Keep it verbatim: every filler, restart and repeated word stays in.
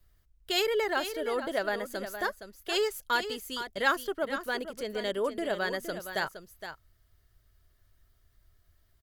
కేరళ రాష్ట్ర రోడ్డు రవాణా సంస్థ కెఎస్ఆర్టీసీ రాష్ట్ర ప్రభుత్వానికి చెందిన రోడ్డు రవాణా సంస్థ.